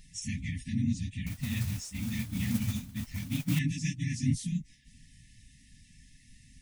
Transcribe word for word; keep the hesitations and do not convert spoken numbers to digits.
سر گرفتن مذاکرات هسته‌ای در گوینگ را به تعویق می‌اندازد و از این سو